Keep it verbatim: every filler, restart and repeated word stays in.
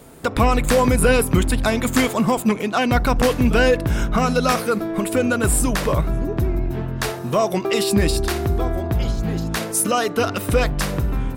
Der Panik vor mir selbst mischt sich ein Gefühl von Hoffnung in einer kaputten Welt. Alle lachen und finden es super. Warum ich nicht? Warum ich nicht? Slider-Effekt.